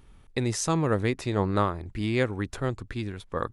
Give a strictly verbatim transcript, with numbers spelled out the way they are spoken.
In the summer of eighteen oh nine, Pierre returned to Petersburg